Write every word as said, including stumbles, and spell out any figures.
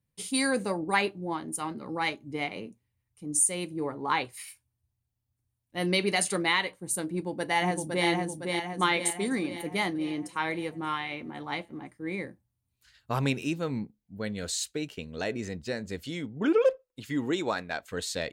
hear the right ones on the right day can save your life. And maybe that's dramatic for some people, but that has been, that has been my experience, again, the entirety of my, my life and my career. I mean, even when you're speaking, ladies and gents, if you if you rewind that for a sec,